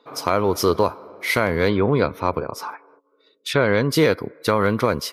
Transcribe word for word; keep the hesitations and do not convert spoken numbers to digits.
财路自断，善人永远发不了财。劝人戒赌，教人赚钱，